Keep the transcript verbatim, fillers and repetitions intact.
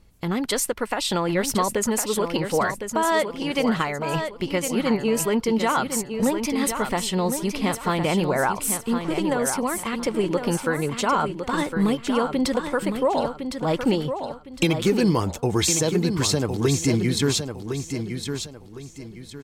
And I'm just the professional your small business was looking for. But you didn't hire me because you didn't use LinkedIn Jobs. LinkedIn has professionals you can't find anywhere else, including those who aren't actively looking for a new job, but might be open to the perfect role, like me. In a given month, over seventy percent of LinkedIn users